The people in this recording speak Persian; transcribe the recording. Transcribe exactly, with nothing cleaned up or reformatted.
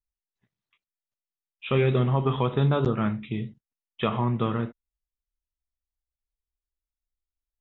شاید آنها به خاطر ندارند که جهان دارد